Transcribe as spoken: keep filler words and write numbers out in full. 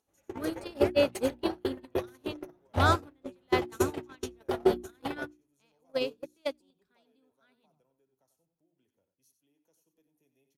मुंहिंजे हेॾे झिरकियूं ईंदियूं आहिनि। मां हुननि जे लाइ दाणो पाणी रखंदी आहियां ऐं उहे हिते अची खाईंदियूं आहिनि।